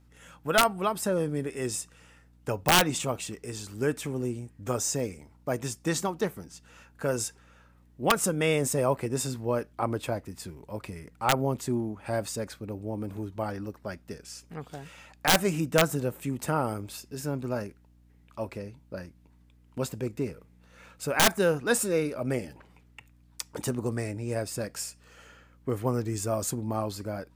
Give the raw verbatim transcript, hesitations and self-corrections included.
What I'm what I'm saying is the body structure is literally the same. Like there's there's no difference. Because once a man say, okay, this is what I'm attracted to. Okay, I want to have sex with a woman whose body looks like this. Okay. After he does it a few times, it's gonna be like, okay, like, what's the big deal? So after, let's say a man, a typical man, he has sex with one of these uh, supermodels that got